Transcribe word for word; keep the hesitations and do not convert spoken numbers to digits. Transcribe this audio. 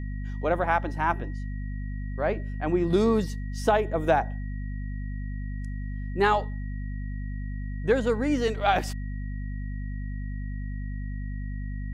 Whatever happens, happens, right? And we lose sight of that. Now, there's a reason... Uh,